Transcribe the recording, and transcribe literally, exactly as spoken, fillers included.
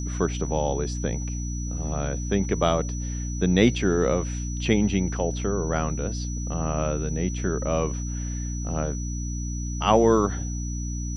first of all, is think. Uh, think about the nature of changing culture around us, uh, the nature of uh, our